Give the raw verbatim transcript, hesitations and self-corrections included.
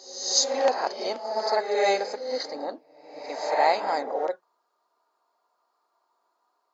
De slieder hat gjin kontraktuele ferplichtingen en kin frij nei in oare